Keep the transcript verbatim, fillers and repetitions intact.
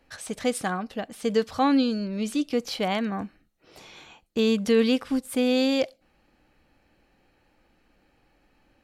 c'est très simple, c'est de prendre une musique que tu aimes et de l'écouter